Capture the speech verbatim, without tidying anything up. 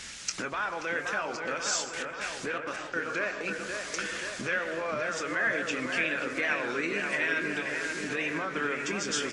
The Bible there tells us that on the third day there was a marriage in Cana of Galilee, and the mother of Jesus was